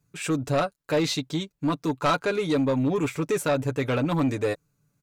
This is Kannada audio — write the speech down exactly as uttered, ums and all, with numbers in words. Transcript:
ಶುದ್ಧ, ಕೈಶಿಕಿ ಮತ್ತು ಕಾಕಲಿ ಎಂಬ ಮೂರು ಶ್ರುತಿ ಸಾಧ್ಯತೆಗಳನ್ನು ಹೊಂದಿದೆ.